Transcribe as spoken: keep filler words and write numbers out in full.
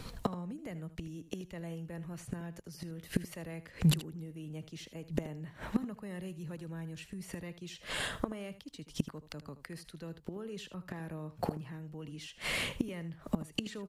A mindennapi ételeinkben használt zöld fűszerek, gyógynövények is egyben. Vannak olyan régi hagyományos fűszerek is, amelyek kicsit kikoptak a köztudatból, és akár a konyhánkból is. Ilyen az izsok,